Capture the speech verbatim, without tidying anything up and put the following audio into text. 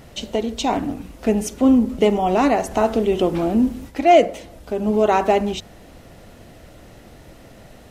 și Tăricianu. Când spun demolarea statului român, cred că nu vor avea nici